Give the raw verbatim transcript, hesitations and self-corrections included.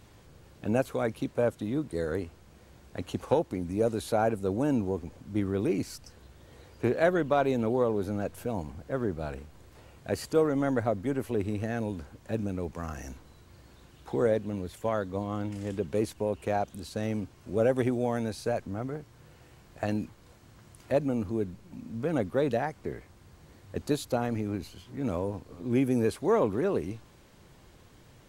And that's why I keep after you, Gary. I keep hoping the other side of the wind will be released. Because everybody in the world was in that film, everybody. I still remember how beautifully he handled Edmund O'Brien. Poor Edmund was far gone. He had the baseball cap, the same, whatever he wore in the set, remember? And Edmund, who had been a great actor, at this time he was, you know, leaving this world, really.